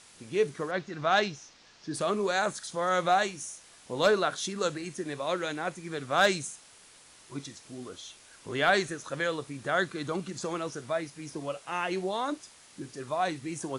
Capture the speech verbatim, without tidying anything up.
to give correct advice to someone who asks for advice. Not to give advice which is foolish. Don't give someone else advice based on what I want. You have to advise based on what